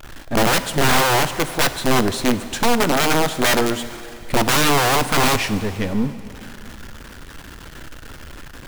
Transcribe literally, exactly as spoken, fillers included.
And next morning, Master Flexen received two anonymous letters conveying information to him.